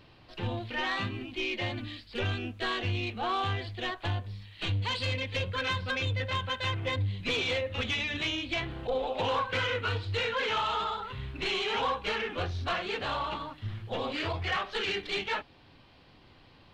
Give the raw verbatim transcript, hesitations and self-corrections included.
Små framtiden struntar i var straffats. Här ser ni flickorna som inte tappat takten. Vi är på jul igen och åker buss du och jag. Vi åker buss varje dag och vi åker absolut lika